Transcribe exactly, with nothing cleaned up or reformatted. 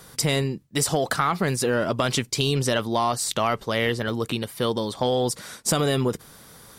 ten, this whole conference are a bunch of teams that have lost star players and are looking to fill those holes. Some of them with